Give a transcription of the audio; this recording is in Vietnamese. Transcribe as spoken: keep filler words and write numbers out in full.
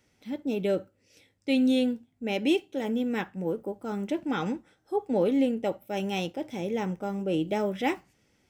hết nhai được. Tuy nhiên, mẹ biết là niêm mạc mũi của con rất mỏng, hút mũi liên tục vài ngày có thể làm con bị đau rát.